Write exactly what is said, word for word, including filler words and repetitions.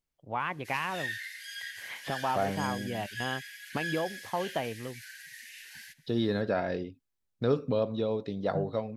quá trời cá luôn. Xong ba bữa sau về ha, bán vốn thối tiền luôn. Chứ gì nữa trời, nước bơm vô tiền dầu không,